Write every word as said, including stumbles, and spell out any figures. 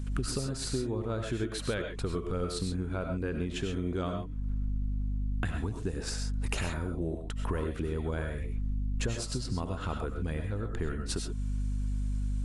Precisely what I should expect of a person who hadn't any chewing gum. And with this, the cow walked gravely away, just as Mother Hubbard made her appearance at